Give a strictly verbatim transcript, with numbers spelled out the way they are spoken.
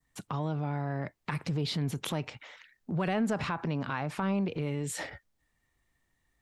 all of our activations. It's like what ends up happening, I find, is